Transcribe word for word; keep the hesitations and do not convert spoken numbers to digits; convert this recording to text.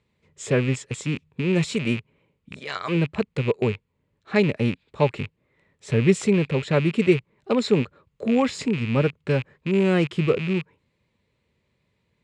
Service ꯑꯁꯤ ꯉꯁꯤꯗꯤ ꯌꯥꯝꯅ ꯐꯠꯇꯕ ꯑꯣꯏ ꯍꯥꯏꯅ ꯑꯩ ꯐꯥꯎꯈꯤ꯫ ꯁꯔꯚꯤꯁꯁꯤꯡꯅ ꯊꯧꯁꯥꯕꯤꯈꯤꯗꯦ ꯑꯃꯁꯨꯡ ꯀꯣꯔꯁꯁꯤꯡꯒꯤ ꯃꯔꯛꯇ ꯉꯥꯏꯈꯤꯕ ꯑꯗꯨ